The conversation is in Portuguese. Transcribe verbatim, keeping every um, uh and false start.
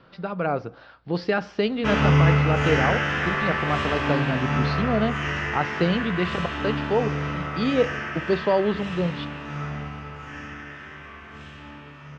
da brasa. Você acende nessa parte lateral, sim, a fumaça vai saindo ali por cima, né? Acende, deixa bastante fogo. E o pessoal usa um ganchinho